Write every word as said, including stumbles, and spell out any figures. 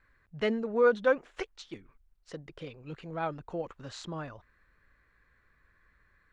"Then the words don't fit you," said the king, looking round the court with a smile.